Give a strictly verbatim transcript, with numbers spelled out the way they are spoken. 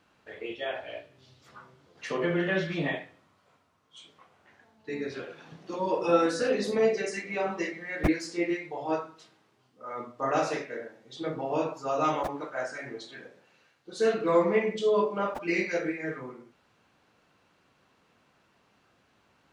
दहेजा है, छोटे बिल्डर्स भी हैं। ठीक है सर। तो आ, सर इसमें जैसे कि हम देख रहे हैं रियल एस्टेट एक बहुत आ, बड़ा सेक्टर है, इसमें बहुत ज़्यादा अमाउंट का पैसा इन्वेस्टेड है। तो सर गवर्नमेंट जो अपना प्ले कर रही है रोल